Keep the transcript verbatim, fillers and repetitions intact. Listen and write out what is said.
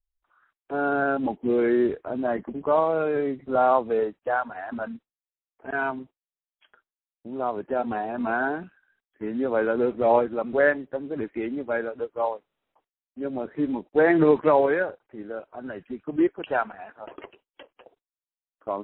à, một người ở này cũng có lo về cha mẹ mình, thấy không? Cũng lo về cha mẹ mà, thì như vậy là được rồi, làm quen trong cái điều kiện như vậy là được rồi. Nhưng mà khi mà quen được rồi á thì là anh này chỉ có biết có cha mẹ thôi, còn